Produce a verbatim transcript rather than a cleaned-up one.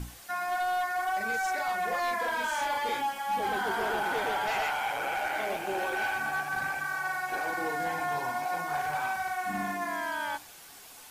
And it's Scott, what you got me sucking? Oh boy.